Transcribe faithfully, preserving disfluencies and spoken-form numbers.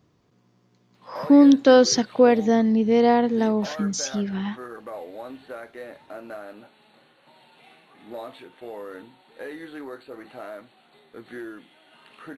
Juntos acuerdan liderar la ofensiva.